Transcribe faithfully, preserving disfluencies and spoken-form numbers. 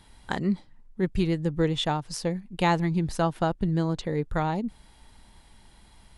"Done," repeated the British officer, gathering himself up in military pride.